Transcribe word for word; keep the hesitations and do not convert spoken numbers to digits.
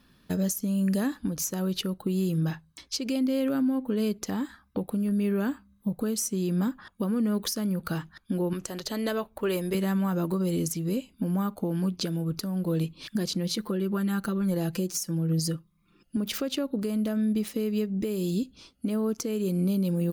abasinga mu kisaawe ky'okuyimba. Kigendererwamu okuleeta okunyumirwa, okwesiima wamu n'okusanyuka ng'Omutanda tannaba kukulemberamu abagoberezi be mu mwaka omujja mu butongole, nga kino kikolebwa n'akabonero ak'ekisumuluzo. Mu kifo ky'okugenda mu bifo eby'ebbeeyi ne wooteeri ennene mu